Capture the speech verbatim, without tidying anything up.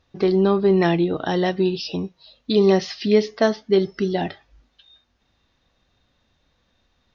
del novenario a la Virgen y en las fiestas del Pilar.